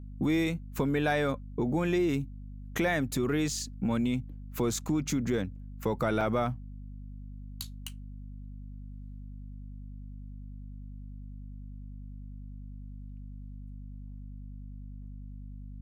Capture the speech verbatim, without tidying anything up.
wey Funmilayo Ogunleye claim to raise money for school children for Calabar.